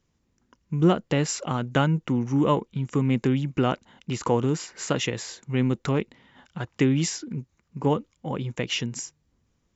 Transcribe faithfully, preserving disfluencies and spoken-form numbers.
Blood tests are done to rule out inflammatory blood disorders such as rheumatoid arthritis gout or infections